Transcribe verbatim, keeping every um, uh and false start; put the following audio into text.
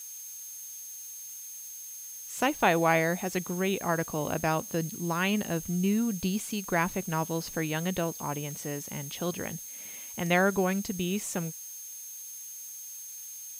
Sci-Fi Wire has a great article about the line of new D C graphic novels for young adult audiences and children, and there are going to be some